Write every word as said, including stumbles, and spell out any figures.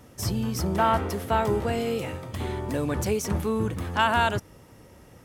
Seas not too far away, no more tasting food. I had a